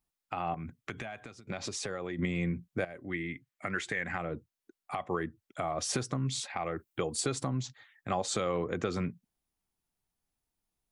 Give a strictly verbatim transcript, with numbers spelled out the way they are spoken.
Um, but that doesn't necessarily mean that we understand how to operate uh, systems, how to build systems. And also it doesn't